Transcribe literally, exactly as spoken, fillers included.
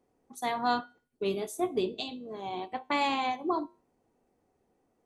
sao hơn, vì đã xếp điểm em là cấp ba đúng không?